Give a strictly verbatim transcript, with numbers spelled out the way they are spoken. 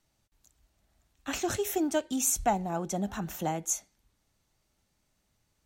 Allwch chi ffindo is-bennawd yn y pamffled.